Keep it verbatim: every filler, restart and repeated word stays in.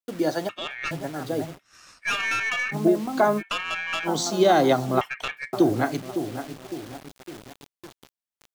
itu biasanya dengan ajaib. Bukan manusia yang melakukan itu. Nah itu, nah itu, nah itu.